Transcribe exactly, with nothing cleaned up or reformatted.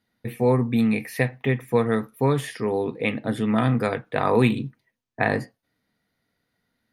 Before being accepted for her first role in "Azumanga Daioh" as